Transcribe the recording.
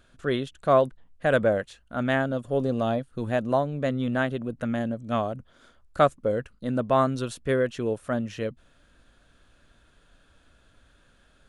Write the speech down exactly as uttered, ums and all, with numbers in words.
priest called Hedebert, a man of holy life who had long been united with the man of God, Cuthbert, in the bonds of spiritual friendship.